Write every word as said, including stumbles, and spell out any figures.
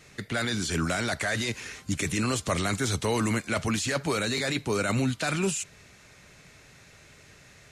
planes de celular en la calle y que tiene unos parlantes a todo volumen, ¿la policía podrá llegar y podrá multarlos?